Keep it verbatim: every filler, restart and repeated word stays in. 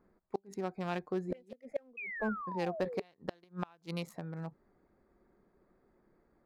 Che si fa chiamare così. Penso che sia un gruppo. È vero, perché dalle immagini sembrano